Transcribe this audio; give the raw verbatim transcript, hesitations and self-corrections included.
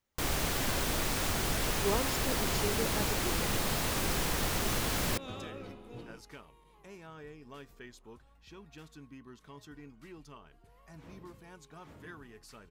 Łączne uczyny Day has come. A I A Live Facebook showed Justin Bieber's concert in real time, and Bieber fans got very excited.